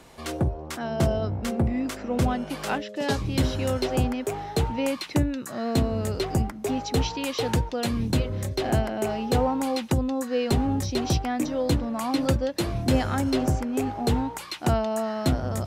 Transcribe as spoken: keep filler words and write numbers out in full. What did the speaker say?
Ee, büyük romantik aşk hayatı yaşıyor Zeynep ve tüm e, geçmişte yaşadıklarının bir e, yalan olduğunu ve onun için işkence olduğunu anladı ve annesinin onu e,